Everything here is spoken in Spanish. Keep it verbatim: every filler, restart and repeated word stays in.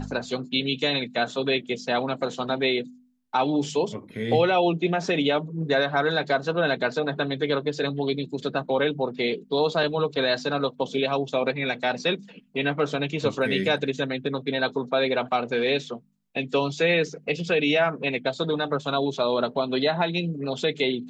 castración química en el caso de que sea una persona de abusos. Ok. O la última sería ya dejarlo en la cárcel, pero en la cárcel honestamente creo que sería un poquito injusto estar por él, porque todos sabemos lo que le hacen a los posibles abusadores en la cárcel, y una persona esquizofrénica Ok. tristemente no tiene la culpa de gran parte de eso. Entonces, eso sería en el caso de una persona abusadora. Cuando ya es alguien, no sé, que